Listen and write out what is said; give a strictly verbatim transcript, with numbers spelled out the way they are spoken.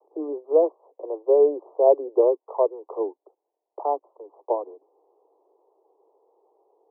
She was dressed in a very shabby dark cotton coat, patched and spotted.